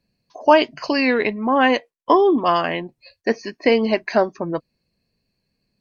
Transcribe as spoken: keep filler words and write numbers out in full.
quite clear in my own mind that the thing had come from the